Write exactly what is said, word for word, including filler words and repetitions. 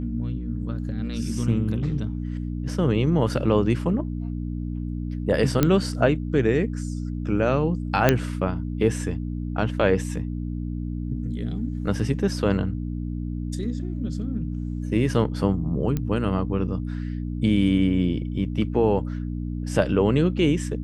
muy bacanes y duran sí. caleta. Eso mismo, o sea, los audífonos. Ya, son los HyperX Cloud Alpha S. Alpha S. Ya. No sé si te suenan. Sí, sí, me suenan. Sí, son, son muy buenos, me acuerdo. Y, y tipo, o sea, lo único que hice